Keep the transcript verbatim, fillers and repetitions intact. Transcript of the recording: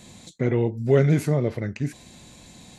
pero buenísima la franquicia.